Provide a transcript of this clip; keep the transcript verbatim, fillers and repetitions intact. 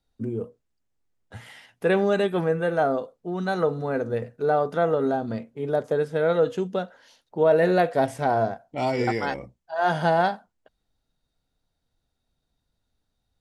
Digo, tres mujeres comiendo helado, una lo muerde, la otra lo lame y la tercera lo chupa. ¿Cuál es la casada? Ay, La ma- Dios. Ajá.